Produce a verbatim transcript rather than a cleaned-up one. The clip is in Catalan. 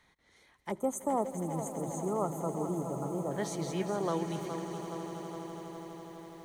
Aquesta administració afavorí de manera decisiva la unificació